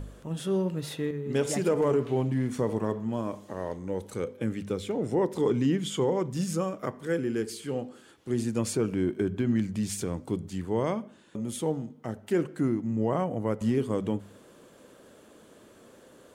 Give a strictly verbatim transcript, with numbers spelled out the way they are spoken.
Bonjour, monsieur. Merci d'avoir répondu favorablement à notre invitation. Votre livre sort dix ans après l'élection présidentielle de deux mille dix en Côte d'Ivoire. Nous sommes à quelques mois, on va dire, donc